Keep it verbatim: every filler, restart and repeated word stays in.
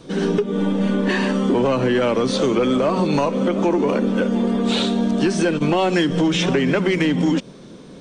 वाह या रसूल अल्लाह, हम आप पे कुर्बान जाए। जिस दिन माँ नहीं पूछ रही, नबी नहीं पूछ